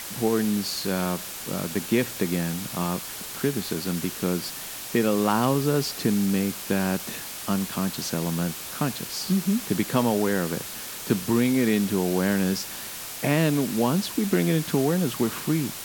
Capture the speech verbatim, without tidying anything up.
Horton's uh, uh, the gift again of criticism, because it allows us to make that unconscious element conscious, mm-hmm. to become aware of it, to bring it into awareness. And once we bring it into awareness, we're free.